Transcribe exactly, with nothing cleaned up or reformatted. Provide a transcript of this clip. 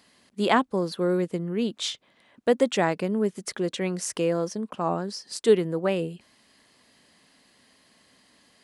The apples were within reach, but the dragon, with its glittering scales and claws, stood in the way.